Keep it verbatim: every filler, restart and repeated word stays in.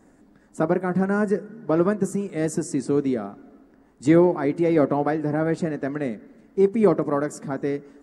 સાબરકાંઠાના જ બલવંતસિંહ એસ સિસોદિયા, જેઓ આઈટીઆઈ ઓટોમોબાઈલ ધરાવે છે અને તેમણે એપી ઓટો પ્રોડક્ટ્સ ખાતે